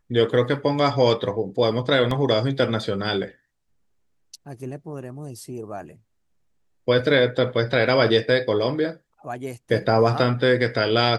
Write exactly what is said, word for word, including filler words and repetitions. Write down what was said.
Yo creo que pongas otros. Podemos traer unos jurados internacionales. ¿A quién le podremos decir, vale? Puedes traer, te puedes traer a Ballesta de Colombia, que Ballester. está Ajá. bastante, que está en la